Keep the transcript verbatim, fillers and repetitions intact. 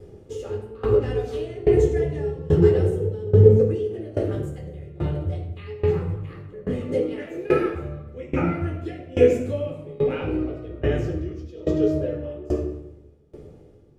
Yes, coffee. Wow, the grass and juice chills just there, huh?